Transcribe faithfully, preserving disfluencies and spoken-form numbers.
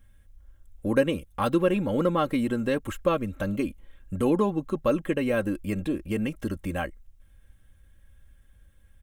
உடனே அதுவரை மௌனமாக இருந்த புஷ்பாவின் தங்கை டோடோவுக்கு பல் கிடையாது என்று என்னைத் திருத்தினாள்.